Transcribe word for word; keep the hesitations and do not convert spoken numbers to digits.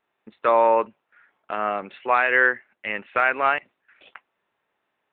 installed um, slider and side light.